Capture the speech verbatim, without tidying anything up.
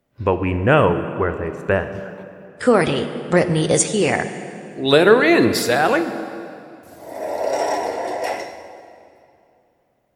But we know where they've been. Cordy, Brittany is here. Let her in, Sally.